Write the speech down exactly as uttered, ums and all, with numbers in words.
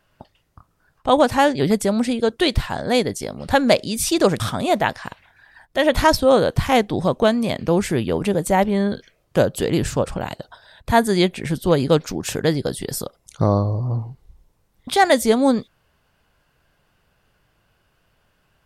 包括他有些节目是一个对谈类的节目，他每一期都是行业大咖，但是他所有的态度和观点都是由这个嘉宾的嘴里说出来的，他自己只是做一个主持的这个角色。哦，这样的节目